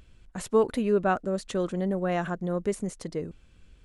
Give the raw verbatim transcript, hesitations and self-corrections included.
I spoke to you about those children in a way I had no business to do.